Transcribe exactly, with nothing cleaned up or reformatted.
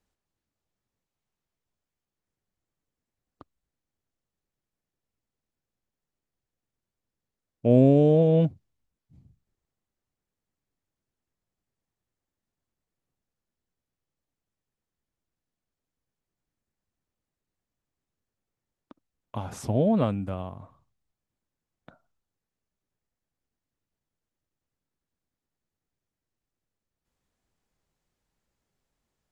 おー、あ、そうなんだ。